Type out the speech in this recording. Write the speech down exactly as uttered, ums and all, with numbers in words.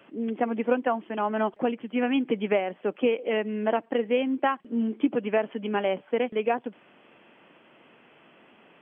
Siamo di fronte a un fenomeno qualitativamente diverso che ehm, rappresenta un tipo diverso di malessere legato